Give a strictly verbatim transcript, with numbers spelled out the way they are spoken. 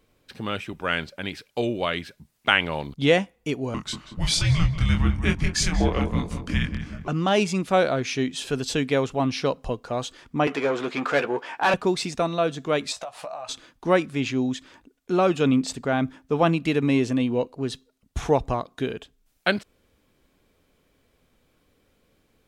commercial brands, and it's always bang on. Yeah, it works. We've seen Luke deliver an epic silhouette advert for Pip. Amazing photo shoots for the Two Girls One Shot podcast. Made the girls look incredible. And of course, he's done loads of great stuff for us. Great visuals, loads on Instagram. The one he did of me as an Ewok was proper good. And